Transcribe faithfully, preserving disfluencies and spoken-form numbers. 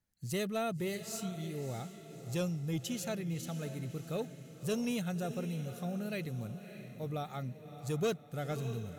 जेब्ला बे सी ई अ'आ जों नैथि सारिनि सामलायगिरिफोरखौ जोंनि हान्जाफोरनि मोखाङावनो रायदोंमोन, अब्ला आं जोबोद रागा जोंदोंमोन।